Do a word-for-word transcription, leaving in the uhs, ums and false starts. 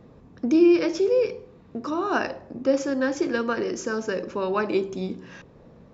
they actually got there's a Nasi Lemak that sells like for one eighty